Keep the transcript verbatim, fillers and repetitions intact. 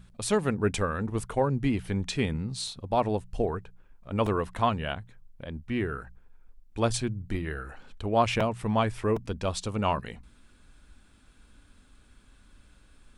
A servant returned with corned beef in tins, a bottle of port, another of cognac, and beer, blessed beer, to wash out from my throat the dust of an army.